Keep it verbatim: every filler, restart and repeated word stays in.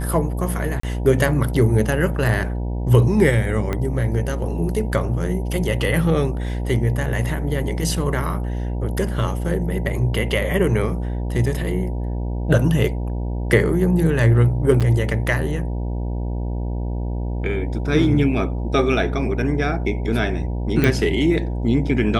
không có phải là người ta, mặc dù người ta rất là vững nghề rồi nhưng mà người ta vẫn muốn tiếp cận với khán giả trẻ hơn, thì người ta lại tham gia những cái show đó, rồi kết hợp với mấy bạn trẻ trẻ rồi nữa, thì tôi thấy đỉnh thiệt, kiểu giống như là rừng, rừng càng già càng cay á. Ừ, tôi thấy ừ. nhưng mà tôi lại có một đánh giá kiểu kiểu này này, những ừ. ca sĩ, những chương trình đó